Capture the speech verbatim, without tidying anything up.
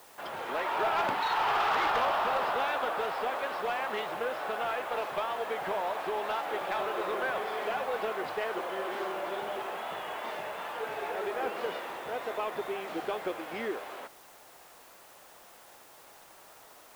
Late drive. He goes for the slam. It's the second slam he's missed tonight, but a foul will be called, so will not be counted as a miss. That was understandable. I mean, that's just, that's about to be the dunk of the year.